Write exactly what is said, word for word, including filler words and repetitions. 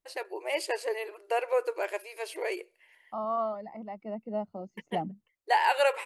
خشب قماش عشان الضربة تبقى خفيفة شوية. اه لا لا كده كده خلاص يسلم. لا، اغرب